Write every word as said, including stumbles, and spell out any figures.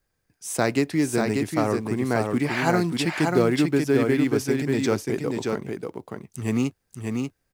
سگه توی زندگی فرار کنی مجبوری هر آنچه که داری رو بذاری بری واسه اینکه نجات پیدا بکنی. یعنی یعنی